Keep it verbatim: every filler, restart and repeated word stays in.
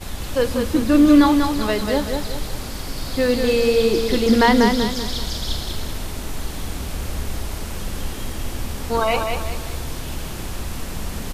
sont plus dominantes, on va dire, que les, que les mâles. Ouais.